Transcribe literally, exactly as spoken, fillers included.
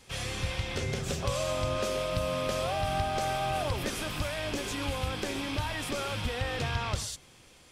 Oh, if it's a friend that you want, then you might as well get out.